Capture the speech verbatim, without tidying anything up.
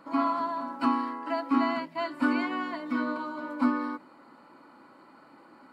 refleja el cielo.